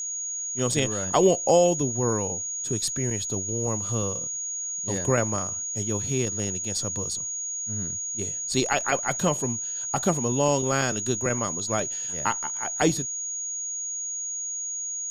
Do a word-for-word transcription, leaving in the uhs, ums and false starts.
You know what I'm saying? Right. I want all the world to experience the warm hug of yeah. grandma and your head laying against her bosom. Mm-hmm. Yeah. See, I, I I come from I come from a long line of good grandmamas. Like yeah. I, I I used to